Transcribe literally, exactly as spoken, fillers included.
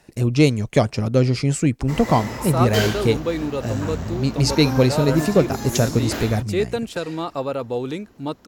eugenio chiocciola dojoshinsui punto com e direi che eh, mi, mi spieghi quali sono le difficoltà e cerco di spiegarmi meglio.